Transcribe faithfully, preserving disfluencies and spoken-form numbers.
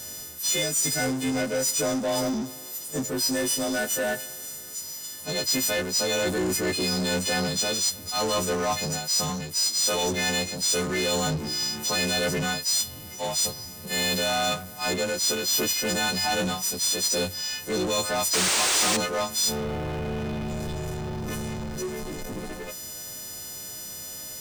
Chance to come do my best trombone impersonation on that track. I got two favorites. I gotta agree with Ricky on Death Damage. I just, I love the rock in that song. It's so organic and so real, and playing that every night's awesome. And uh, I gotta sort of switch between that and Had Enough. It's just a really well-crafted pop song that rocks.